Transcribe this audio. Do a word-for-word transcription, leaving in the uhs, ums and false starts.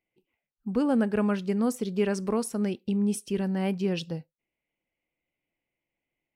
было нагромождено среди разбросанной им нестиранной одежды.